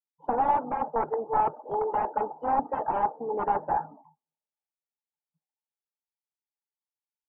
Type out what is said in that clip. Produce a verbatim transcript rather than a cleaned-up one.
followed by protein drops in the constituency of Minnesota.